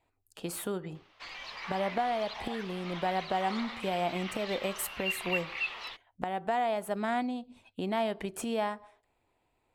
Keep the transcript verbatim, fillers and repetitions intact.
Kisubi. Barabara ya pili ni barabara mpya ya Entebbe Expressway, barabara ya zamani inayopitia